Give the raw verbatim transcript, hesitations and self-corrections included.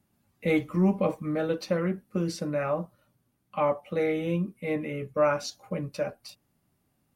A group of military personnel are playing in a brass quintet.